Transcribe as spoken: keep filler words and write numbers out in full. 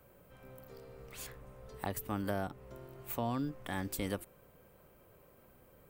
expand the font and change the